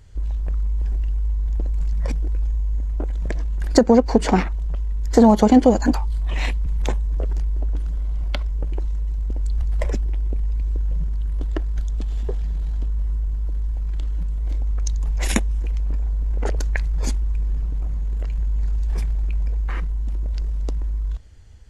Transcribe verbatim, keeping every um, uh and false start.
这不是库存，这是我昨天做的蛋糕。